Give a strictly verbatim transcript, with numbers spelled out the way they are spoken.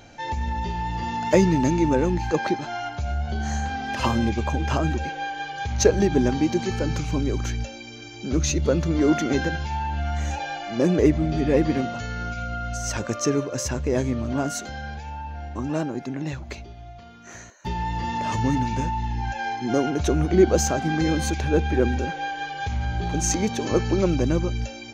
ꯑꯩꯅ ꯅꯪꯒꯤ ꯃꯔꯝꯒꯤ ꯀꯞꯈꯤꯕ ꯊꯥꯡꯂꯤꯕ ꯈꯣꯡꯊꯥꯡꯗꯨꯒꯤ ꯆꯠꯂꯤꯕ ꯂꯝꯕꯤꯗꯨꯒꯤ ꯄꯟꯊꯨꯡꯐꯝ ꯌꯧꯗ꯭ꯔꯤ ꯅꯨꯡꯁꯤ ꯄꯟꯊꯨꯡ ꯌꯧꯗ꯭ꯔꯤꯉꯩꯗꯅ ꯅꯪꯅ ꯑꯩꯕꯨ ꯃꯤꯔꯥꯏꯕꯤꯔꯝꯕ ꯁꯥꯒꯠꯆꯔꯨꯕ ꯑꯁꯥ ꯀꯌꯥꯒꯤ ꯃꯪꯂꯥꯟꯁꯨ ꯃꯪꯂꯥꯟ ꯑꯣꯏꯗꯨꯅ ꯂꯩꯍꯧꯈꯤ ꯊꯃꯣꯏꯅꯨꯡꯗ ꯅꯧꯅ ꯆꯣꯡꯂꯛꯂꯤꯕ ꯑꯁꯥꯒꯤ ꯃꯌꯣꯟꯁꯨ ꯊꯥꯗꯠꯄꯤꯔꯝꯗꯅ ꯄꯨꯟꯁꯤꯒꯤ ꯆꯣꯡꯂꯛꯄ ꯉꯝꯗꯅꯕ